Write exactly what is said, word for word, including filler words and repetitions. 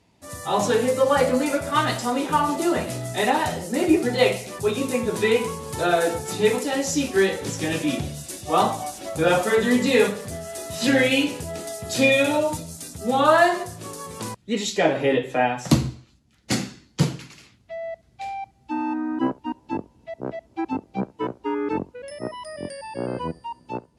Also hit the like and leave a comment, tell me how I'm doing, and uh, maybe predict what you think the big uh, table tennis secret is going to be. Well, without further ado, three, two, one, you just gotta hit it fast.